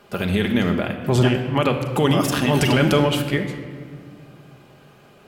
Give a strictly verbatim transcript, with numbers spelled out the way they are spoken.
Daar een heerlijk nummer bij. Was het ja. een, maar dat kon niet, want de klemtoon was verkeerd.